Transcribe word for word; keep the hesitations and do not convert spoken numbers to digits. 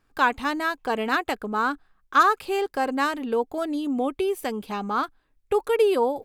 બનાસકાંઠાના કર્ણાટકમાં આ ખેલ કરનાર લોકોની મોટી સંખ્યામાં ટુકડીઓ